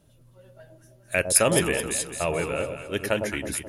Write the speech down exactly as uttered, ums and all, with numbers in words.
At some events, however, the country displays